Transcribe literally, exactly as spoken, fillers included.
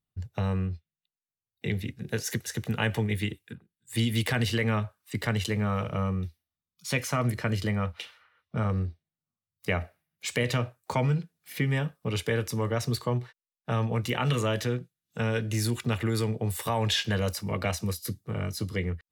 ähm, irgendwie, es gibt, es gibt einen Punkt irgendwie, wie, wie kann ich länger, wie kann ich länger ähm, Sex haben, wie kann ich länger ähm, ja, später kommen, vielmehr, oder später zum Orgasmus kommen. Ähm, und die andere Seite, äh, die sucht nach Lösungen, um Frauen schneller zum Orgasmus zu, äh, zu bringen.